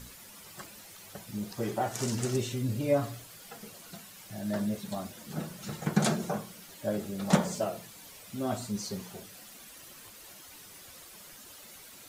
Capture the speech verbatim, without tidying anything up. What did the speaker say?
You put it back in position here, and then this one goes in like so. Nice and simple.